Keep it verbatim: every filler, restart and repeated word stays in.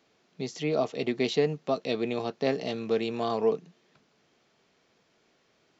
Ministry of Education Park Avenue Hotel and Berrima Road